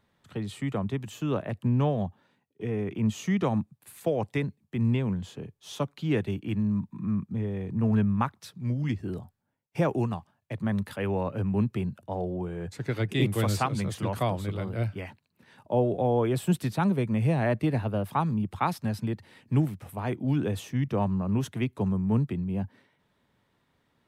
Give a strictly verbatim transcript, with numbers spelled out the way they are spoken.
kritisk sygdom, det betyder, at når øh, en sygdom får den benævnelse, så giver det en, øh, nogle magtmuligheder herunder, at man kræver øh, mundbind og øh, så kan regeringen et forsamlingsloft og sådan noget. Ja. ja. Og, og jeg synes, det tankevækkende her er, at det, der har været frem i pressen, er sådan lidt, nu er vi på vej ud af sygdommen, og nu skal vi ikke gå med mundbind mere.